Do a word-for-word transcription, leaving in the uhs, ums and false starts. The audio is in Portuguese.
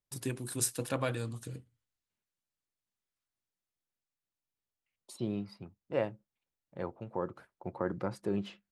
do tempo que você tá trabalhando, cara. Sim, sim. É, é, eu concordo, cara. Concordo bastante.